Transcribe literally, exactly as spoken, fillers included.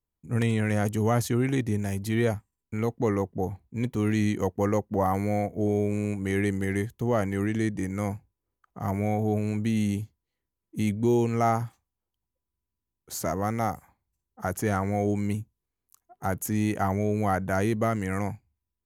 rin ìrìnàjò wá sí orílẹ̀-èdè Nàìjíríà lọ́pọ̀lọpọ̀ nítorí ọ̀pọ̀lọpọ̀ àwọn ohun mèremère tó wà ní orílẹ̀-èdè náà. Àwọn ohun bíi igbó ńlá, savannah àti àwọn omi àti àwọn ohun àdáyébá mìíràn.